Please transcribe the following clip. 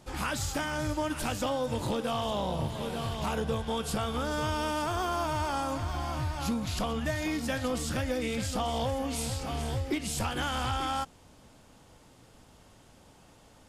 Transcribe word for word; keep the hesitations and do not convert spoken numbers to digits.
هستن مرتضی و خدا هر دو متهم جوشان لیز نسخه ایساس این سنه